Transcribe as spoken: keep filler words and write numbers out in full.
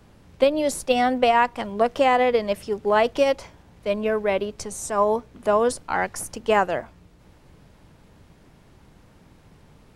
Then you stand back and look at it, and if you like it, then you're ready to sew those arcs together.